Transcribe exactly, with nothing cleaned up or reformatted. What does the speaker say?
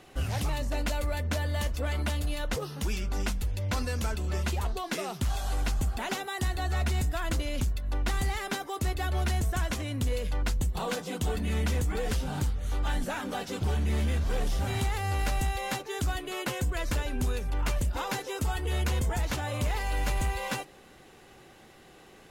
Kanazanga radala trendangyepo. Witi on them balule. Ya bomba. Talema nagaza kekande. Talema kupeta mumesazinde. Awa chikonini pressure. Anzanga chikonini pressure. Yeah, chikonini pressure imwe. Awa chikonini pressure. Yeah.